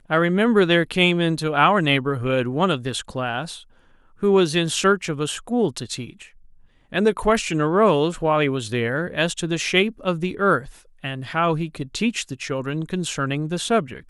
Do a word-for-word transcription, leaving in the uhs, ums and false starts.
I remember there came into our neighborhood one of this class who was in search of a school to teach, and the question arose while he was there as to the shape of the earth and how he could teach the children concerning the subject.